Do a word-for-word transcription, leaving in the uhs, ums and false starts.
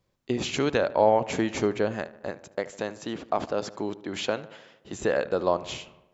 it's true that all three children had an extensive after school tuition he said at the launch